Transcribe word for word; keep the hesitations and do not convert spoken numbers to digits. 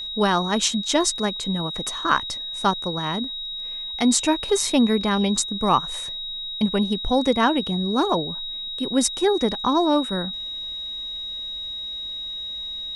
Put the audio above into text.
"Well, I should just like to know if it's hot," thought the lad, and struck his finger down into the broth, and when he pulled it out again, lo! it was gilded all over.